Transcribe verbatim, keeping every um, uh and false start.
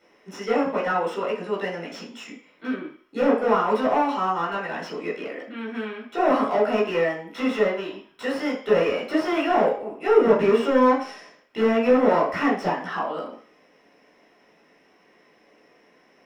你直接会回答我说，哎，可是我对那没兴趣。嗯，也有过啊，我就说哦，好好好，那没关系，我约别人。嗯哼，就我很 OK， 别人拒绝你，就是对，就是因为我因为我比如说别人约我看展好了。